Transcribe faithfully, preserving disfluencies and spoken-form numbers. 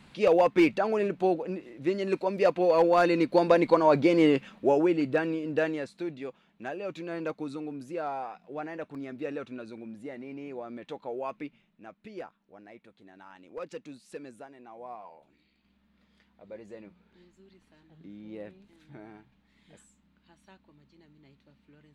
Kia wapi? Tangu nilipo venye nilikwambia hapo awali ni kwamba niko na wageni wawili ndani ndani ya studio, na leo tunaenda kuzungumzia, wanaenda kuniambia leo tunazungumzia nini, wametoka wapi na pia wanaitwa kina nani. Wacha tusemezane na wao. Habari zenu? Nzuri sana. Yep. Yes. Hasa kwa majina mimi naitwa Florence